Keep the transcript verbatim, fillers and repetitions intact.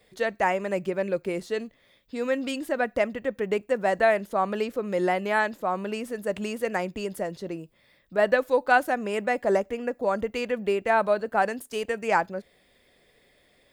a time in a given location, human beings have attempted to predict the weather informally for millennia and formally since at least the nineteenth century. Weather forecasts are made by collecting the quantitative data about the current state of the atmosphere.